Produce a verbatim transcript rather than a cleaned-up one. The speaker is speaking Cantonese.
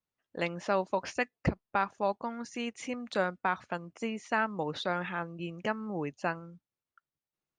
零售服飾及百貨公司簽賬百分之三無上限現金回贈